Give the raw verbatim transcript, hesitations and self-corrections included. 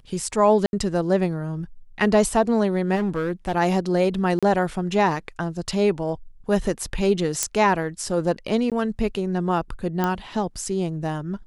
He strolled into the living room, and I suddenly remembered that I had laid my letter from Jack on the table, with its pages scattered so that anyone picking them up could not help seeing them.